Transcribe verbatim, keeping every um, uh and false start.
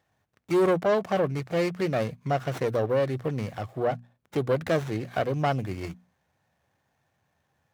इउरपआव भारतनिफ्राय फैनाय माखासे दावबायारिफोरनि आखुआ जोबोद गाज्रि आरो मान गैयै।